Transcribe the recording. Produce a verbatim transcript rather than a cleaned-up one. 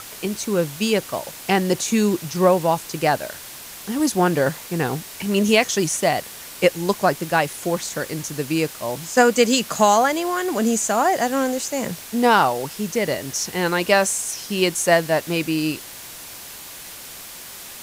into a vehicle and the two drove off together. I always wonder, you know, I mean, he actually said it looked like the guy forced her into the vehicle. So did he call anyone when he saw it? I don't understand. No, he didn't. And I guess he had said that maybe